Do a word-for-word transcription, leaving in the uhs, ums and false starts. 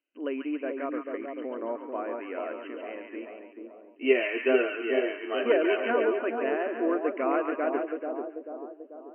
lady that got her face torn off by the uh, chimpanzee? Yeah, it does. Yeah, yeah, it kind of looks like that, or the guy that got his